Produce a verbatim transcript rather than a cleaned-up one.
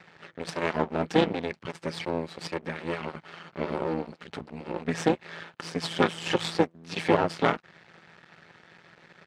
le salaire a augmenté, mais les prestations sociales derrière euh, ont plutôt ont baissé. C'est sur, sur cette différence-là